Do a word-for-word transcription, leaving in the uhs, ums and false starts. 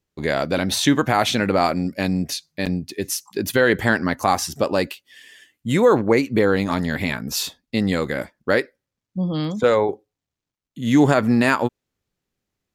yoga that I'm super passionate about, and and and it's it's very apparent in my classes. But like, you are weight bearing on your hands in yoga, right? Mm-hmm. So you have now